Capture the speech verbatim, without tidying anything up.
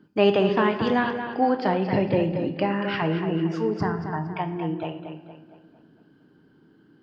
你哋快啲啦!姑仔佢哋而家喺美孚站等緊你哋